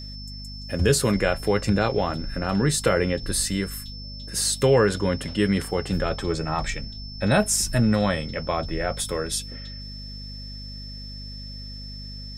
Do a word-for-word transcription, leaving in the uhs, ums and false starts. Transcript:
And this one got fourteen point one, and I'm restarting it to see if the store is going to give me fourteen point two as an option. And that's annoying about the app stores.